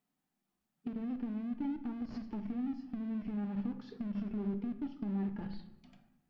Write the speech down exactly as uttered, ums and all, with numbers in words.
Irónicamente, ambas estaciones no mencionan a Fox en sus logotipos o marcas.